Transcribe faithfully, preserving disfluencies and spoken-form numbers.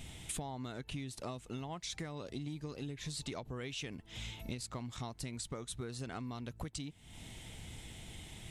Farmer accused of large-scale illegal electricity operation. Eskom Gauteng spokesperson Amanda Quitty